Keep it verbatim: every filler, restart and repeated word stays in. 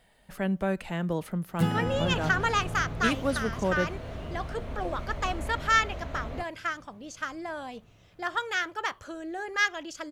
Friend Bo Campbell from Front End Motor. It was recorded. แล้วคือปลวกก็เต็มเสื้อผ้าในกระเป๋าเดินทางของดิฉันเลยแล้วห้องน้ำก็แบบพื้นลื่นมากแล้วดิฉัน